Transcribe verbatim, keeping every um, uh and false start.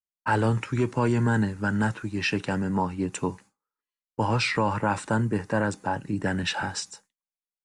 الان توی پای منه و نه توی شکم ماهی تو. باهاش راه رفتن بهتر از بلعیدنش هست.